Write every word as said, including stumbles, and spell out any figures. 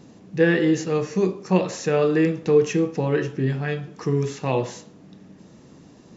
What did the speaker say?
there is a food court selling Teochew Porridge behind Cruz's house